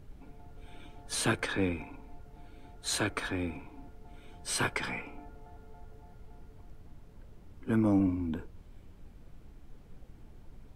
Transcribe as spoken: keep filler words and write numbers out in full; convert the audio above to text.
Sacré, sacré, sacré. Le monde